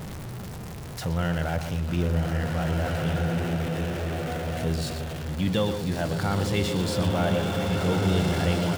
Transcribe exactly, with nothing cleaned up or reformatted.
to learn that I can't be around everybody I can't. Because you dope, you have a conversation with somebody, you go good, and they want